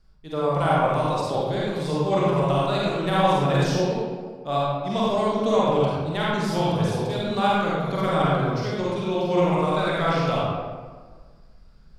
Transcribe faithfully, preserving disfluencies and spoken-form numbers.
И да направя вратата с топка, като затворим вратата и като няма звънец, защото а, има хора, които работят и някой звънва. И съответно, какъв е най-голям човек да отиде да отвори вратата и да каже да.